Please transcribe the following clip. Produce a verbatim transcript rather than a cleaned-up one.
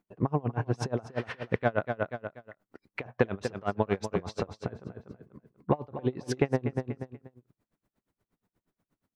Mä haluan nähdä siellä, siellä ja käydä, käydä, käydä, käydä kättelemässä tai morjastamassa lautapeliskenen